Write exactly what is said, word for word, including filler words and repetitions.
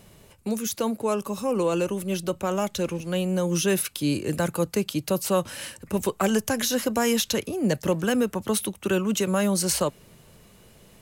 Mówisz, Tomku, o alkoholu, ale również dopalacze, różne inne używki, narkotyki, to co, ale także chyba jeszcze inne problemy po prostu, które ludzie mają ze sobą.